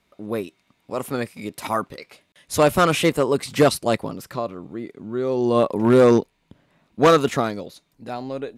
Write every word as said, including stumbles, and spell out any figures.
Wait, what if I make a guitar pick? So I found a shape that looks just like one. It's called a re real, uh, real, one of the triangles. Download it.